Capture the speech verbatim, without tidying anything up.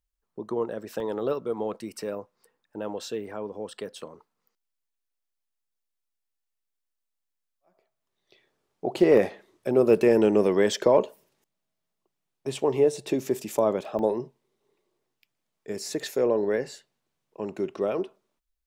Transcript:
We'll go into everything in a little bit more detail, and then we'll see how the horse gets on. Okay, another day and another race card. This one here is a two fifty-five at Hamilton. It's a six furlong race on good ground.